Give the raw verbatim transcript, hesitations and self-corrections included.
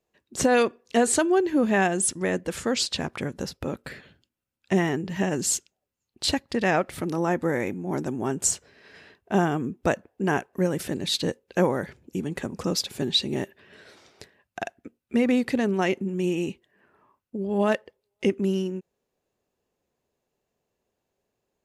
So as someone who has read the first chapter of this book and has checked it out from the library more than once, um, but not really finished it or even come close to finishing it, uh, maybe you could enlighten me what it means